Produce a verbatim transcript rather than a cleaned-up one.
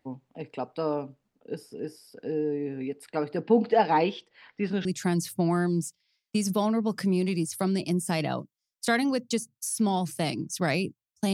Ich glaube, da ist ist, äh, jetzt, glaube ich, der Punkt erreicht, diesen Really transforms these vulnerable communities from the inside out, starting with just small things, right?